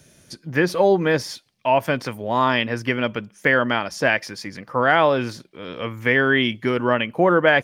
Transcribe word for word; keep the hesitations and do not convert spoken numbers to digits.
This Ole Miss offensive line has given up a fair amount of sacks this season. Corral is a very good running quarterback.